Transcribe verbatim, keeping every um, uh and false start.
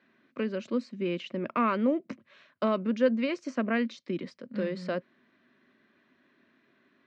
произошло с вечными? А, ну, п- а, бюджет двести, собрали четыреста. То есть, Мгм.